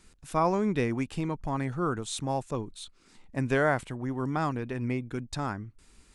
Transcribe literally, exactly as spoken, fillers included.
The following day we came upon a herd of small thoats, and thereafter we were mounted and made good time.